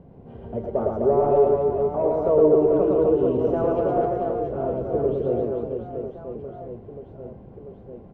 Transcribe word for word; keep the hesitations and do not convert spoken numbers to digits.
Xbox Live, also company soundtrack, uh,